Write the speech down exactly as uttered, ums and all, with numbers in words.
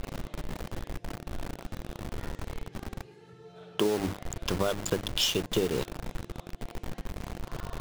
дом двадцать четыре.